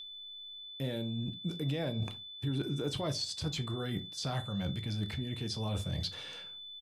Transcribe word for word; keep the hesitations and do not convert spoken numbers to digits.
and again, here's that's why it's such a great sacrament, because it communicates a lot of things.